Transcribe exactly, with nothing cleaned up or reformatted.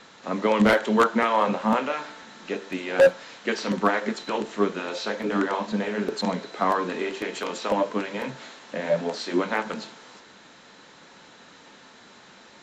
I'm going back to work now on the Honda, get the uh, get some brackets built for the secondary alternator that's going to power the H H O cell I'm putting in, and we'll see what happens.